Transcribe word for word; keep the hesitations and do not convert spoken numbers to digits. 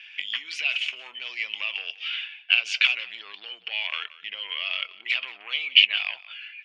use that four million level as kind of your low bar. You know, uh, we have a range now,